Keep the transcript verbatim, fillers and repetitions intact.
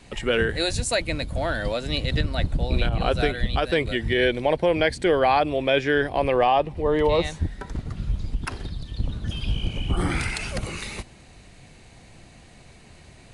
Much better. It was just like in the corner, wasn't it? It didn't like pull any no, heels I think, out or anything. I think you're good. I want to put them next to a rod and we'll measure on the rod where he was.